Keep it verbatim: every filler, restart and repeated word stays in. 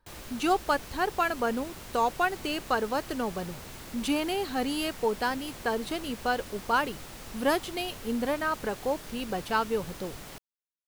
જો પથ્થર પણ બનું તો પણ તે પર્વતનો બનું, જેને હરિએ પોતાની તર્જની પર ઉપાડી વ્રજને ઇન્દ્રના પ્રકોપથી બચાવ્યો હતો.